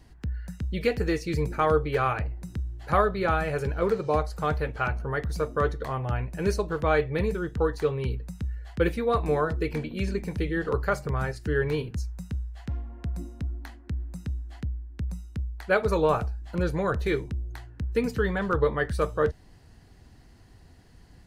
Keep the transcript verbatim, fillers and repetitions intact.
You get to this using Power B I. Power B I has an out-of-the-box content pack for Microsoft Project Online, and this will provide many of the reports you'll need. But if you want more, they can be easily configured or customized for your needs. That was a lot, and there's more too. Things to remember about Microsoft Project